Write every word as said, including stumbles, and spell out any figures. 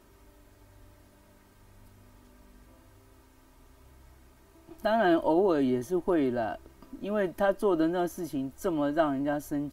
当然偶尔也是会啦，因为他做的那事情这么让人家生气。